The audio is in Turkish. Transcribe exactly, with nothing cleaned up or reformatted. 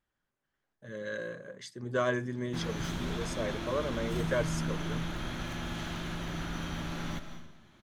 Ee, işte müdahale edilmeye çalışılıyor vesaire falan ama yetersiz kalıyor.